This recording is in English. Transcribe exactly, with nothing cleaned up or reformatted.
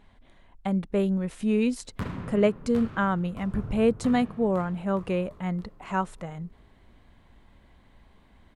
and being refused, collected an army and prepared to make war on Helge and Halfdan.